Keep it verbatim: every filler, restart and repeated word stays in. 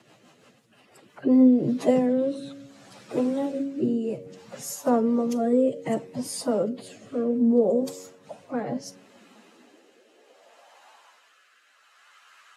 There's gonna be some late episodes for Wolf Quest.